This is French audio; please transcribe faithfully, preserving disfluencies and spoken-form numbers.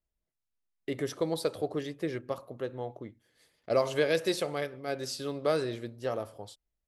et que je commence à trop cogiter, je pars complètement en couille. Alors, je vais rester sur ma, ma décision de base et je vais te dire la France.